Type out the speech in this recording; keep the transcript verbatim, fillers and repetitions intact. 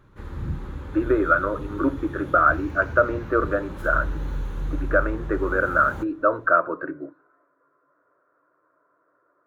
Vivevano in gruppi tribali altamente organizzati, tipicamente governati da un capo tribù.